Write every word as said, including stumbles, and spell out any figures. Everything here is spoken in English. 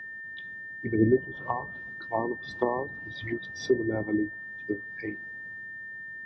In religious art, the crown of stars is used similarly to the aim.